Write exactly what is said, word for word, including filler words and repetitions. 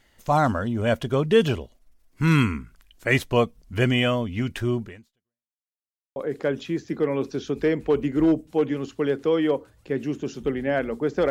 farmer, you have to go digital. Hmm, Facebook, Vimeo, YouTube. E calcistico nello stesso tempo, di gruppo, di uno spogliatoio, che è giusto sottolinearlo. Questo è